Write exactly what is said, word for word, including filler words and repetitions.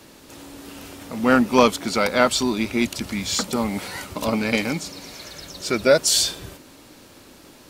I'm wearing gloves because I absolutely hate to be stung on the hands. So that's